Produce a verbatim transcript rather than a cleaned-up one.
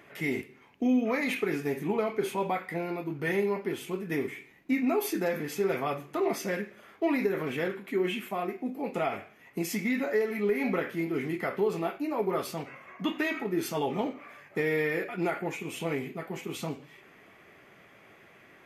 que o ex-presidente Lula é uma pessoa bacana, do bem, uma pessoa de Deus. E não se deve ser levado tão a sério um líder evangélico que hoje fale o contrário. Em seguida, ele lembra que em dois mil e quatorze, na inauguração do Templo de Salomão, é, na, construção, na construção